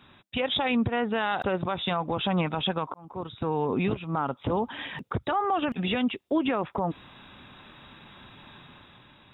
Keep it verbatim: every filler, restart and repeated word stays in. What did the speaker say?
Pierwsza impreza to jest właśnie ogłoszenie waszego konkursu już w marcu. Kto może wziąć udział w konkursie?